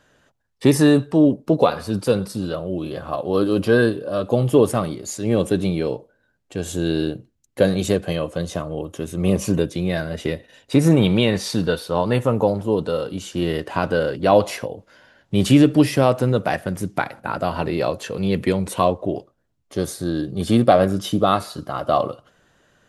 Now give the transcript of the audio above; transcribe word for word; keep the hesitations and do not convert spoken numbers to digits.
其实不不管是政治人物也好，我我觉得呃工作上也是，因为我最近有就是跟一些朋友分享我就是面试的经验啊那些。其实你面试的时候，那份工作的一些他的要求，你其实不需要真的百分之百达到他的要求，你也不用超过，就是你其实百分之七八十达到了。